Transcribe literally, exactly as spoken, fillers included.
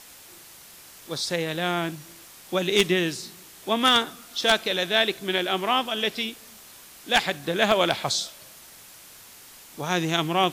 والسيلان والإيدز وما شاكل ذلك من الأمراض التي لا حد لها ولا حصر. وهذه أمراض